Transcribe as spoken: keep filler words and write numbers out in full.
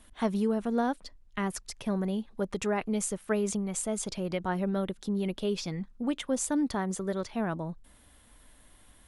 Have you ever loved? Asked Kilmeny, with the directness of phrasing necessitated by her mode of communication, which was sometimes a little terrible.